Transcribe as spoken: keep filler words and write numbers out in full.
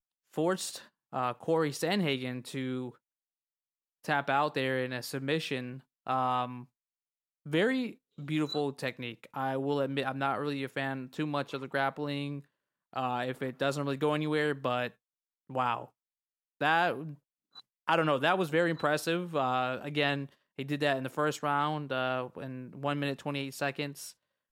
forced uh, Corey Sandhagen to tap out there in a submission. Um, very beautiful technique. I will admit I'm not really a fan too much of the grappling uh, if it doesn't really go anywhere, but wow. That, I don't know, that was very impressive. Uh, again, he did that in the first round uh, in one minute, twenty-eight seconds.